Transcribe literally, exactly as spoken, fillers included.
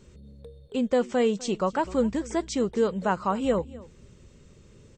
Interface chỉ có các phương thức rất trừu tượng và khó hiểu.